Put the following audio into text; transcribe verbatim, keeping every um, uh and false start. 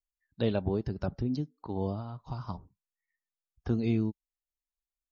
Đây là buổi thực tập thứ nhất của khóa học Thương yêu